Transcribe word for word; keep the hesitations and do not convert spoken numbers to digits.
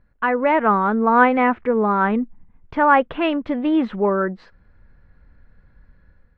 I read on, line after line, till I came to these words.